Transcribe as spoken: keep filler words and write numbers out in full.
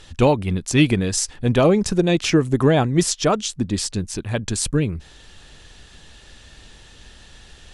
Dog, in its eagerness, and owing to the nature of the ground, misjudged the distance it had to spring.